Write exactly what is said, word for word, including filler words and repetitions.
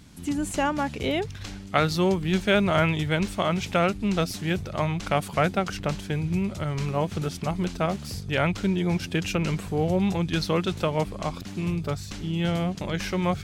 Dieses Jahr, Marc-E? Also wir werden ein Event veranstalten, das wird am Karfreitag stattfinden, im Laufe des Nachmittags. Die Ankündigung steht schon im Forum und ihr solltet darauf achten, dass ihr euch schon mal